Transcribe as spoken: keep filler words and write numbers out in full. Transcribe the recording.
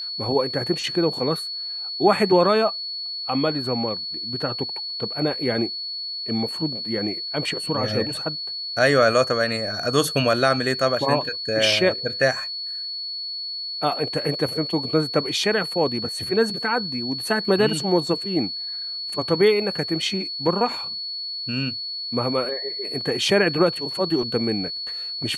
ما هو انت هتمشي كده وخلاص. واحد ورايا عمال يزمر لي بتاع توك توك، طب انا يعني المفروض يعني امشي بسرعه عشان يعني ادوس حد؟ ايوه، اللي هو طب يعني ادوسهم ولا اعمل ايه طب ما عشان انت هو الشارع، ت- ترتاح. اه انت انت فهمت وجهه نظري. طب الشارع فاضي بس في ناس بتعدي، ودي ساعه مدارس امم. وموظفين، فطبيعي انك هتمشي بالراحه. امم. مهما انت الشارع دلوقتي فاضي قدام منك، مش